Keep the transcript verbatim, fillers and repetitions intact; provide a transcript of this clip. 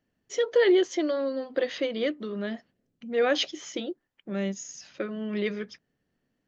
Se entraria, assim, num num preferido, né. Eu acho que sim, mas foi um livro que